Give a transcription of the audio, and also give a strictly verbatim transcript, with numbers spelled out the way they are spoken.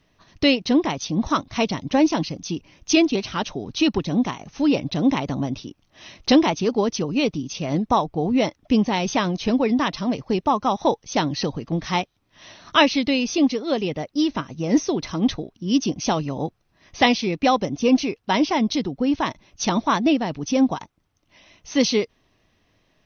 对整改情况开展专项审计，坚决查处拒不整改、敷衍整改等问题。整改结果九月底前报国务院，并在向全国人大常委会报告后向社会公开。二是对性质恶劣的依法严肃惩处，以儆效尤。三是标本兼治，完善制度规范，强化内外部监管。四是